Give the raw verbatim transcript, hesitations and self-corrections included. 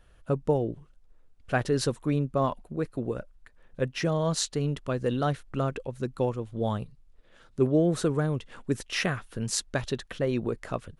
a bowl, platters of green bark wickerwork, a jar stained by the lifeblood of the god of wine. The walls around with chaff and spattered clay were covered.